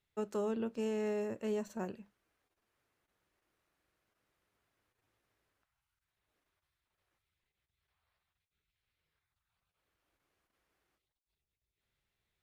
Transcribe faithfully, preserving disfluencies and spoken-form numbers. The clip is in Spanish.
todo lo que ella sale.